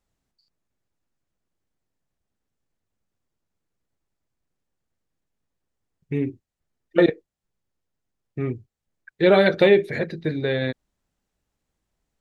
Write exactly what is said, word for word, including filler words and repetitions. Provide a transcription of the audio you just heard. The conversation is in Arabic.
مم. طيب. مم. ايه رايك طيب في حته